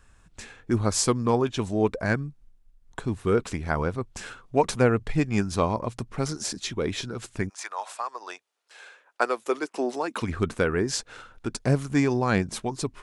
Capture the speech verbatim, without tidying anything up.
who has some knowledge of Lord M, covertly however, what their opinions are of the present situation of things in our family, and of the little likelihood there is that ever the alliance once approved